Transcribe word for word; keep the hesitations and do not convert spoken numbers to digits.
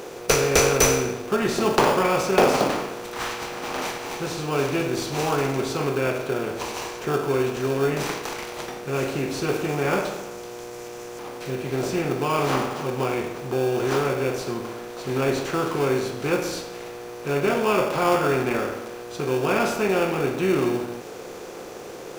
And pretty simple process. This is what I did this morning with some of that uh, turquoise jewelry. And I keep sifting that. And if you can see in the bottom of my bowl here, I've got some, some nice turquoise bits. And I've got a lot of powder in there. So the last thing I'm going to do